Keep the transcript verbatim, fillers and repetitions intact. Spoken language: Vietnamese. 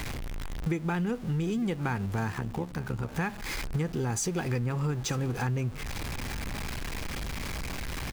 Việc ba nước Mỹ, Nhật Bản và Hàn Quốc tăng cường hợp tác, nhất là xích lại gần nhau hơn trong lĩnh vực an ninh,